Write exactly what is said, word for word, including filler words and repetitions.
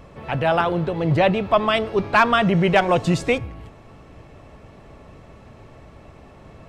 adalah untuk menjadi pemain utama di bidang logistik,